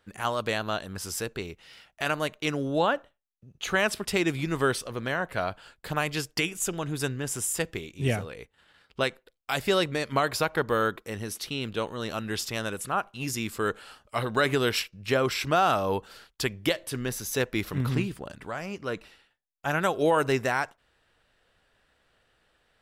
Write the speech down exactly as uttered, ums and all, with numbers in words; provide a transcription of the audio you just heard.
in Alabama and Mississippi. And I'm like, in what transportative universe of America can I just date someone who's in Mississippi easily? Yeah. Like, I feel like Mark Zuckerberg and his team don't really understand that it's not easy for a regular Joe Schmo to get to Mississippi from mm-hmm. Cleveland, right? Like, I don't know. Or are they that